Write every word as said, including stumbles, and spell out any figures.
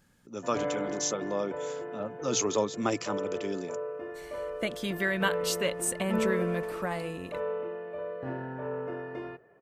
The voter turnout is so low, uh, those results may come in a bit earlier. Thank you very much. That's Andrew McRae.